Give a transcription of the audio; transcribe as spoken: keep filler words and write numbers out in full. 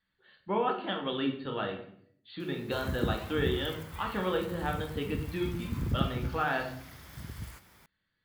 Bro, I can't relate to like shooting guns at like three a m. I can relate to having to take a dookie when I'm in class.